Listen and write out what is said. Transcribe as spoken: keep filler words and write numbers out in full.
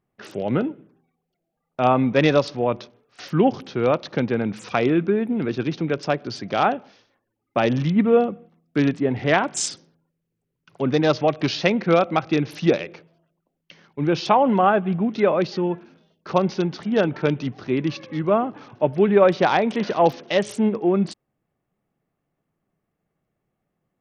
Formen. Ähm, wenn ihr das Wort Flucht hört, könnt ihr einen Pfeil bilden. In welche Richtung der zeigt, ist egal. Bei Liebe bildet ihr ein Herz. Und wenn ihr das Wort Geschenk hört, macht ihr ein Viereck. Und wir schauen mal, wie gut ihr euch so konzentrieren könnt die Predigt über, obwohl ihr euch ja eigentlich auf Essen und